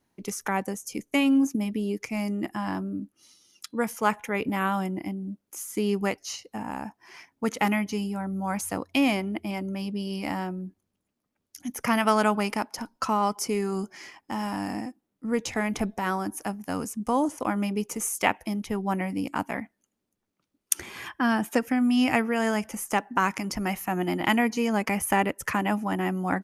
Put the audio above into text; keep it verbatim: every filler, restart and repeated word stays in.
describe those two things. Maybe you can um, reflect right now and, and see which uh, which energy you're more so in, and maybe um, it's kind of a little wake up t- call to uh, return to balance of those both, or maybe to step into one or the other. Uh, so for me, I really like to step back into my feminine energy. Like I said, it's kind of when I'm more